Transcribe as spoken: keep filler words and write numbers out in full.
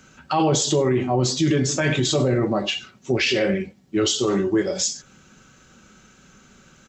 our story. Our students, thank you so very much for sharing your story with us.